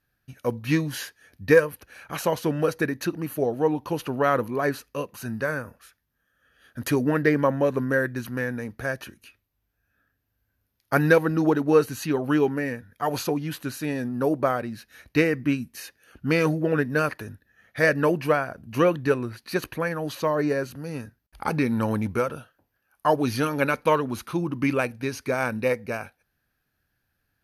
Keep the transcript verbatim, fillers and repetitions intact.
abuse, death. I saw so much that it took me for a roller coaster ride of life's ups and downs. Until one day my mother married this man named Patrick. I never knew what it was to see a real man. I was so used to seeing nobodies, deadbeats, men who wanted nothing, had no drive, drug dealers, just plain old sorry-ass men. I didn't know any better. I was young and I thought it was cool to be like this guy and that guy.